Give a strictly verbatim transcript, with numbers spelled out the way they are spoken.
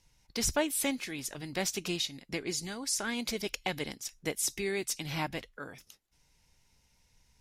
Despite centuries of investigation, there is no scientific evidence that spirits inhabit Earth.